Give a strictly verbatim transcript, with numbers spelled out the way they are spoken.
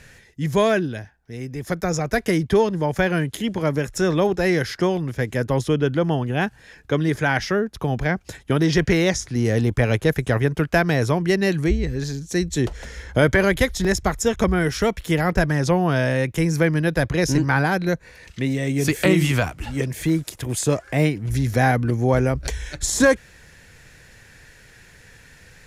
ils volent. Et des fois, de temps en temps, quand ils tournent, ils vont faire un cri pour avertir l'autre. « Hey, je tourne. » Fait qu'attends-toi de là, mon grand. Comme les flashers, tu comprends? Ils ont des G P S, les, les perroquets. Fait qu'ils reviennent tout le temps à la maison, bien élevés. Tu, un perroquet que tu laisses partir comme un chat puis qui rentre à la maison euh, quinze à vingt minutes après, c'est mmh. malade, là. Mais il y a, y a c'est fille, invivable. Il y a une fille qui trouve ça invivable, voilà. Ce